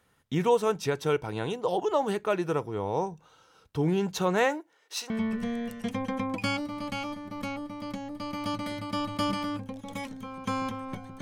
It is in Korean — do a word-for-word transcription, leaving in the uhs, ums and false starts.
일 호선 지하철 방향이 너무너무 헷갈리더라고요. 동인천행 신...